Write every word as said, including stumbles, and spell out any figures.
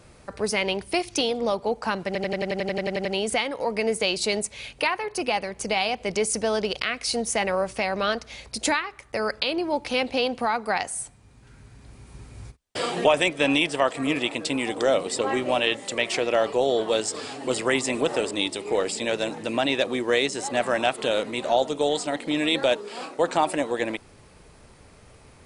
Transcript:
representing fifteen local companies and organizations gathered together today at the Disability Action Center of Fairmont to track their annual campaign progress. Well, I think the needs of our community continue to grow, so we wanted to make sure that our goal was was raising with those needs, of course. You know, the, the money that we raise is never enough to meet all the goals in our community, but we're confident we're going to meet